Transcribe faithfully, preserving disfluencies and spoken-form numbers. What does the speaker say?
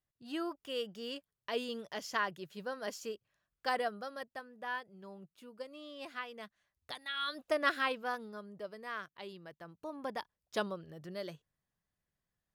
U ꯀꯦꯒꯤ ꯑꯌꯤꯡ ꯑꯁꯥꯒꯤ ꯐꯤꯚꯝ ꯑꯁꯤ ꯀꯔꯝꯕ ꯃꯇꯝꯗ ꯅꯣꯡ ꯆꯨꯒꯅꯤ ꯍꯥꯏꯅ ꯀꯅꯥꯝꯇꯅ ꯍꯥꯏꯕ ꯉꯝꯗꯕꯅ ꯑꯩ ꯃꯇꯝ ꯄꯨꯝꯕꯗ ꯆꯃꯝꯅꯗꯨꯅ ꯂꯩ꯫